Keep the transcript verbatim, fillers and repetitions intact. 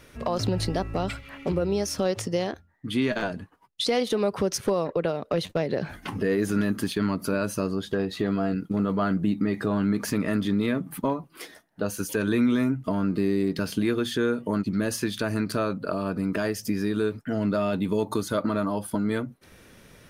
aus Mönchengladbach. Und bei mir ist heute der Jihad. Stell dich doch mal kurz vor, oder euch beide. Der Esel nennt sich immer zuerst, also stelle ich hier meinen wunderbaren Beatmaker und Mixing Engineer vor. Das ist der Ling Ling und die, das Lyrische und die Message dahinter, äh, den Geist, die Seele und äh, die Vocals hört man dann auch von mir.